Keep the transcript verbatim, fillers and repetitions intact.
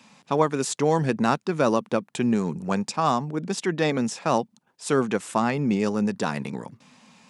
However, the storm had not developed up to noon when Tom, with Mister Damon's help, served a fine meal in the dining room.